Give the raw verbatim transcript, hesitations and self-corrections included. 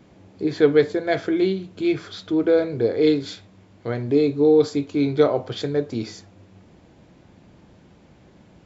it will give student the edge when they go seeking job opportunities